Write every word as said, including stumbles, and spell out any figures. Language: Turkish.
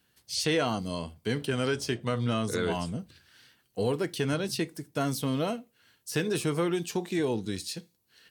şey anı o. Benim kenara çekmem lazım evet. anı. Orada kenara çektikten sonra senin de şoförlüğün çok iyi olduğu için